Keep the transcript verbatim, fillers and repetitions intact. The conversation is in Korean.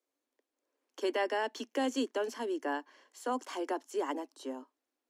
게다가 빚까지 있던 사위가 썩 달갑지 않았죠.